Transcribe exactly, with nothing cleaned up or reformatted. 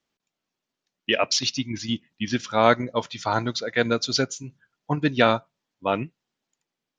Beabsichtigen Sie, diese Fragen auf die Verhandlungsagenda zu setzen, und wenn ja, wann?